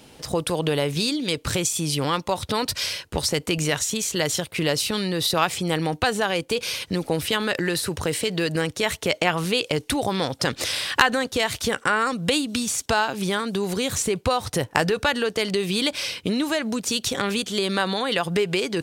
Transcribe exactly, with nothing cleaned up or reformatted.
Autour de la ville, mais précision importante. Pour cet exercice, la circulation ne sera finalement pas arrêtée, nous confirme le sous-préfet de Dunkerque, Hervé Tourmente. À Dunkerque, un Baby Spa vient d'ouvrir ses portes à deux pas de l'hôtel de ville. Une nouvelle boutique invite les mamans et leurs bébés de